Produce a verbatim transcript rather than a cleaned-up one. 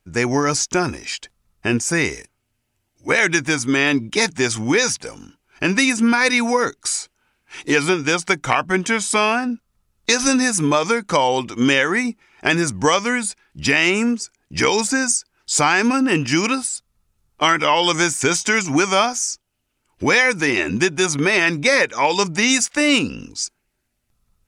they were astonished, and said, "Where did this man get this wisdom and these mighty works? Isn't this the carpenter's son? Isn't his mother called Mary, and his brothers James, Joseph, Simon, and Judas? Aren't all of his sisters with us? Where then did this man get all of these things?"